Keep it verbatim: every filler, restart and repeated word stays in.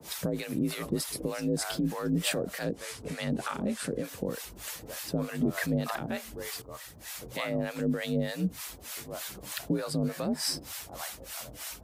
probably going to be easier just to learn this keyboard shortcut, Command I for import. So I'm going to do Command I, and I'm going to bring in Wheels on the Bus.